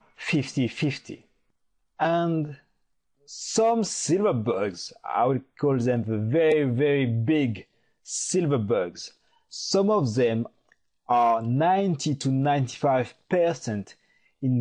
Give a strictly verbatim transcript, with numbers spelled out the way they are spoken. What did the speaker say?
fifty fifty. And some silver bugs, I would call them the very, very big silver bugs. Some of them are ninety to ninety-five percent in